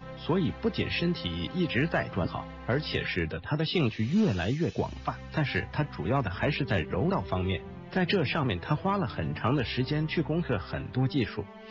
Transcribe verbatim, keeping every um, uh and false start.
所以不仅身体一直在转好，而且使得他的兴趣越来越广泛。但是他主要的还是在柔道方面，在这上面他花了很长的时间去攻克很多技术。